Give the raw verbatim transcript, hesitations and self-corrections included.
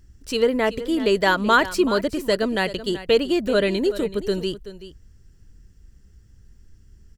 చివరి నాటికి లేదా మార్చి మొదటి సగం నాటికి పెరిగే ధోరణిని చూపుతుంది.